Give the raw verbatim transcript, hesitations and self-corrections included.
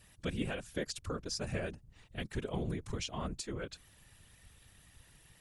but he had a fixed purpose ahead and could only push on to it.